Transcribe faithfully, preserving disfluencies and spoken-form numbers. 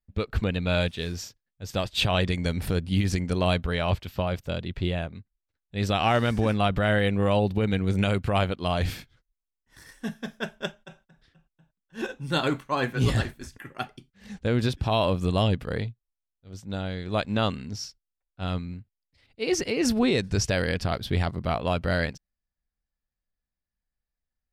Bookman emerges and starts chiding them for using the library after five thirty p.m. And he's like, I remember when librarians were old women with no private life. No private yeah. life is great. They were just part of the library. There was no, like nuns. Um, it is, it is weird, the stereotypes we have about librarians.